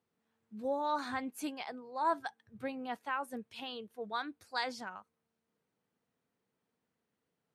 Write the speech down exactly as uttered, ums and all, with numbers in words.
War, hunting, and love bringing a thousand pain for one pleasure.